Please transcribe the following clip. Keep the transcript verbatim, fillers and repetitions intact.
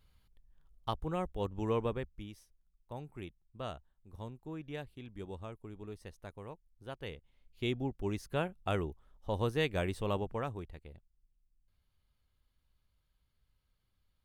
আপোনাৰ পথবোৰৰ বাবে piece, concrete বা ঘনকৈ দিয়া শিল ব্যৱহাৰ কৰিবলৈ চেষ্টা কৰক যাতে সেইবোৰ পৰিষ্কাৰ আৰু সহজে গাড়ী চলাব পৰা হৈ থাকে।